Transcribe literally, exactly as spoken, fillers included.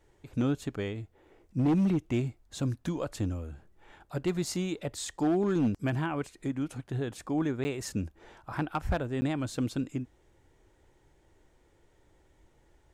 noget tilbage, nemlig det, som dur til noget. Og det vil sige, at skolen, man har jo et, et udtryk, der hedder et skolevæsen, og han opfatter det nærmest som sådan en